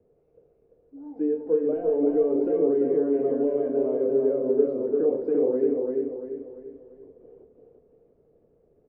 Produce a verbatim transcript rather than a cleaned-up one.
See, it's pretty loud. I'm going to go single read here, and then I blow it, and then I go, this is acrylic single read.